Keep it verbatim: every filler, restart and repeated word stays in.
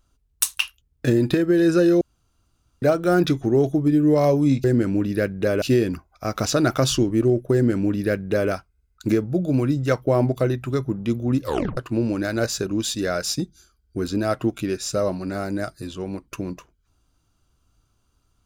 Enteebereza yo eraga nti ku lwokubiri lwa wiiki kwememulira ddala kyeno akasana kasuubirwa okwememulira ddala ng'ebbugumu lijja kwambuka lituuke ku diguli asatu mu munaana Selusiyasi we zinaatuukira essaawa munaana ez'omu ttuntu.